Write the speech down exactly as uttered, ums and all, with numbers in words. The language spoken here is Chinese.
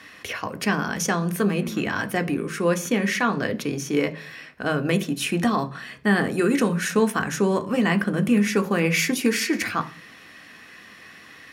挑战啊，像自媒体啊，再比如说线上的这些呃媒体渠道，那有一种说法说未来可能电视会失去市场。